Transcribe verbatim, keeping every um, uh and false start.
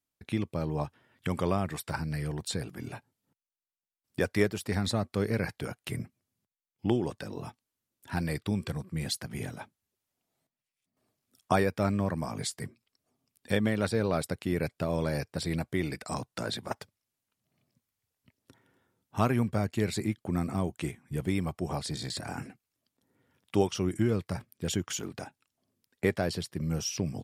kilpailua, jonka laadusta hän ei ollut selvillä. Ja tietysti hän saattoi erehtyäkin, luulotella. Hän ei tuntenut miestä vielä. Ajetaan normaalisti. Ei meillä sellaista kiirettä ole, että siinä pillit auttaisivat. Harjunpää kiersi ikkunan auki ja viima puhalsi sisään. Tuoksui yöltä ja syksyltä. Etäisesti myös sumu.